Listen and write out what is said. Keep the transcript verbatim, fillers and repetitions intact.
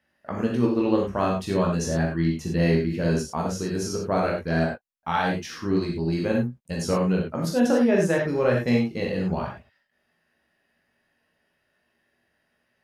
I'm gonna do a little impromptu on this ad read today because honestly, this is a product that I truly believe in, and so I'm gonna I'm just gonna tell you guys exactly what I think and, and why.